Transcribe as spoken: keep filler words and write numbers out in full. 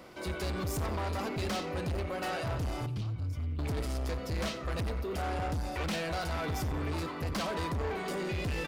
जी तेनू समा ला के रब ने बनाया तू इश्क च अपने तू लाया नैना नाल सूली उत्ते चाड़े गोरीए